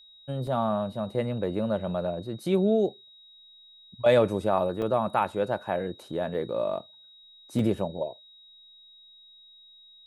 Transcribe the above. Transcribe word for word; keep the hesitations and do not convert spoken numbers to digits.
嗯，像像天津、北京的什么的，就几乎没有住校的，就到大学才开始体验这个集体生活。